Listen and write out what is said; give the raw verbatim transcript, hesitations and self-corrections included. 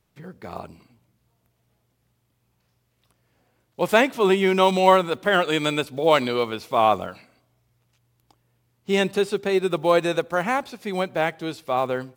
your God. Well, thankfully, you know more apparently than this boy knew of his father. He anticipated, the boy did, that perhaps if he went back to his father,